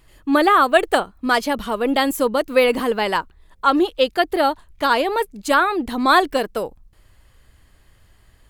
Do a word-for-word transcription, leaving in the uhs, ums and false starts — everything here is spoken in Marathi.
मला आवडतं माझ्या भावंडांसोबत वेळ घालवायला. आम्ही एकत्र कायमच जाम धमाल करतो.